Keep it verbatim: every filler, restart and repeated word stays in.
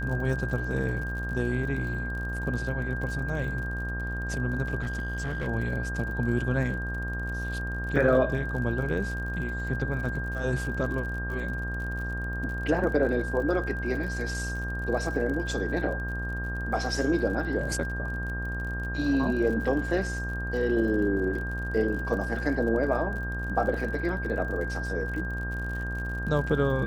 no voy a tratar de, de ir y conocer a cualquier persona y simplemente porque estoy solo voy a estar convivir con ella. Quiero pero gente con valores y gente con la que pueda disfrutarlo bien. Claro, pero en el fondo lo que tienes es, tú vas a tener mucho dinero, vas a ser millonario. Exacto. Y ¿no? entonces el, el conocer gente nueva, va a haber gente que va a querer aprovecharse de ti. No, pero